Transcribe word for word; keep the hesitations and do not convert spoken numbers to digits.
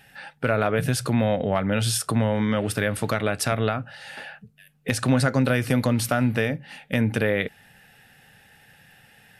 pero a la vez es como, o al menos es como me gustaría enfocar la charla, es como esa contradicción constante entre